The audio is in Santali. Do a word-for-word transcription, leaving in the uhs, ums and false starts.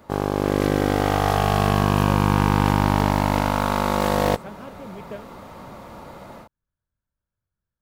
ᱥᱟᱸᱜᱷᱟᱨ ᱫᱚ ᱢᱤᱫᱴᱟᱝ